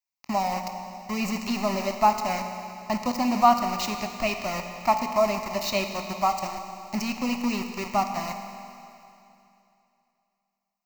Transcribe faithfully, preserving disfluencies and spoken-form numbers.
Mold. Grease it evenly with butter, and put on the bottom a sheet of paper, cut according to the shape of the bottom, and equally greased with butter.